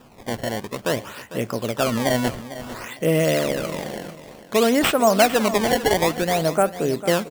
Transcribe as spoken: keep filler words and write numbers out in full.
返されることを、えー、心から願います。えー、このイエス様をなぜ求めなければいけないのかというと、